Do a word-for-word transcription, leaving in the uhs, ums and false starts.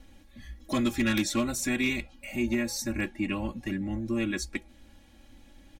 Cuando finalizó la serie, Hayes se retiró del mundo del espectáculo.